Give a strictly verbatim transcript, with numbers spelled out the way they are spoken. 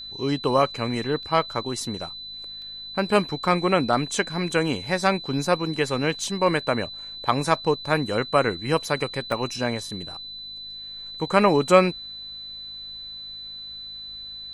의도와 경위를 파악하고 있습니다. 한편 북한군은 남측 함정이 해상 군사분계선을 침범했다며 방사포탄 열 발을 위협 사격했다고 주장했습니다. 북한은 오전